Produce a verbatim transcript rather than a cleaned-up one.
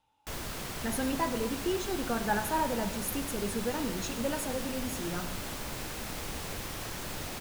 La sommità dell'edificio ricorda la Sala della Giustizia dei Super Amici della serie televisiva.